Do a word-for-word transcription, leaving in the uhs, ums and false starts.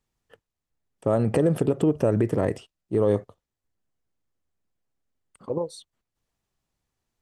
فهنتكلم في اللابتوب بتاع البيت العادي، ايه رايك؟ خلاص.